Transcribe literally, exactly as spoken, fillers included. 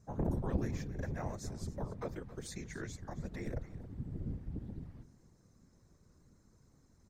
or correlation analysis or other procedures on the data.